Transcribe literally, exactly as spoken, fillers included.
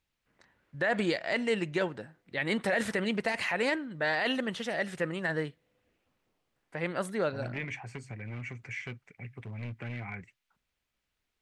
ده بيقلل الجوده. يعني انت ال ألف وثمانين بتاعك حاليا بقى اقل من شاشه ألف وثمانين عاديه. فاهم قصدي ولا انا دي لا؟ مش حاسسها، لان انا شفت الشات ألف وثمانين تانية عادي.